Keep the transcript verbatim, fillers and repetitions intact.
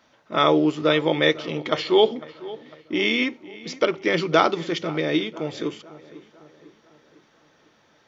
ao uso da Invomec em cachorro. E espero que tenha ajudado vocês também aí com seus